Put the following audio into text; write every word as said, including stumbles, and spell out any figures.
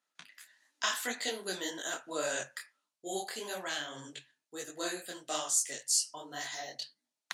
African women at work walking around with woven baskets on their head.